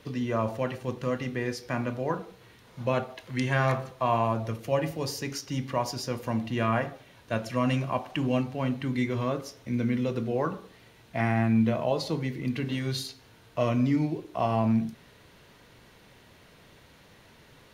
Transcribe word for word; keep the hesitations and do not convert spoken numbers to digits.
the uh, forty-four thirty based Panda board, but we have uh, the forty-four sixty processor from T I that's running up to one point two gigahertz in the middle of the board. And uh, also we've introduced a new um,